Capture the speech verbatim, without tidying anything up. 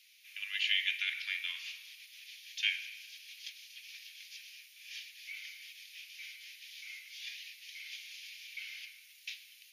You want to make sure you get that cleaned off, too.